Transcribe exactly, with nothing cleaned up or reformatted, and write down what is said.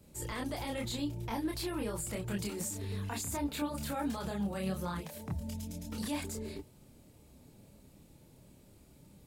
And the energy and materials they produce are central to our modern way of life. Yet,